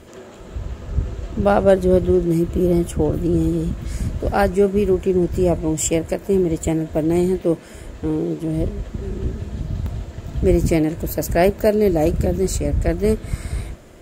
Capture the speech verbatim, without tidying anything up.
बाबर जो है दूध नहीं पी रहे हैं, छोड़ दिए हैं यही। तो आज जो भी रूटीन होती है आप लोग शेयर करते हैं। मेरे चैनल पर नए हैं तो जो है मेरे चैनल को सब्सक्राइब कर लें, लाइक कर दें, शेयर कर दें।